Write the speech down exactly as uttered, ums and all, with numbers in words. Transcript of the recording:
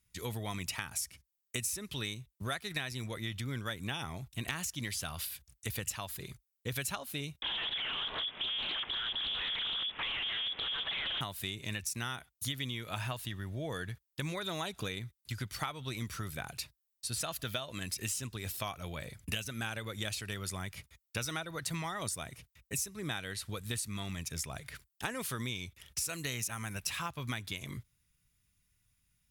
overwhelming task. It's simply recognizing what you're doing right now and asking yourself if it's healthy. If it's healthy, healthy, and it's not giving you a healthy reward, then more than likely, you could probably improve that. So self-development is simply a thought away. It doesn't matter what yesterday was like. Doesn't matter what tomorrow's like. It simply matters what this moment is like. I know for me, some days I'm on the top of my game.